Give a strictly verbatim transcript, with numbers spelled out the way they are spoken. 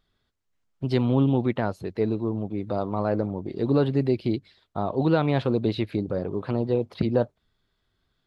যে মূল মুভিটা আছে তেলুগু মুভি বা মালায়ালাম মুভি, এগুলো যদি দেখি, আহ ওগুলো আমি আসলে বেশি ফিল পাই আর কি। ওখানে যে থ্রিলার